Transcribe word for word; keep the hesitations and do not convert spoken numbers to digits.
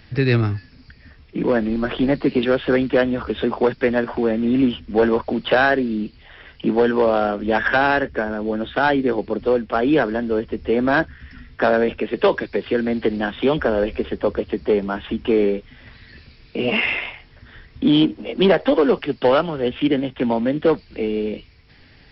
este tema. Y bueno, imagínate que yo hace veinte años que soy juez penal juvenil y vuelvo a escuchar y, y vuelvo a viajar a Buenos Aires o por todo el país hablando de este tema cada vez que se toca, especialmente en Nación, cada vez que se toca este tema. Así que... Eh, y mira, todo lo que podamos decir en este momento... Eh,